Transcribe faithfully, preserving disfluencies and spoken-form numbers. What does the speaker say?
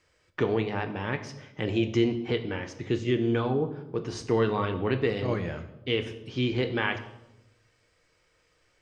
going at Max, and he didn't hit Max, because you know what the storyline would have been. Oh yeah. If he hit Max